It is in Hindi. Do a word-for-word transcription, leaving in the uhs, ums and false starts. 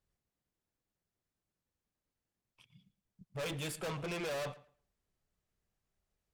भाई जिस कंपनी में आप